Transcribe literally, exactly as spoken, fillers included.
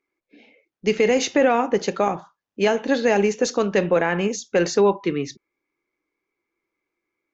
Difereix però de Txékhov i altres realistes contemporanis pel seu optimisme.